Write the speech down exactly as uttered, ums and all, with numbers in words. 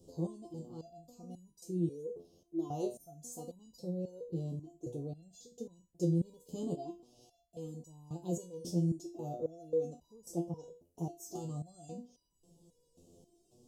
Cohen, and I am coming to you live from Southern Ontario in the deranged Dominion of Canada. And uh, as I mentioned uh, earlier in the post up at Stein Online,